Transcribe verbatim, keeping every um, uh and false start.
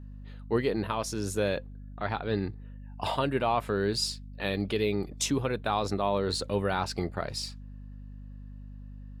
we're getting houses that are having a hundred offers and getting two hundred thousand dollars over asking price.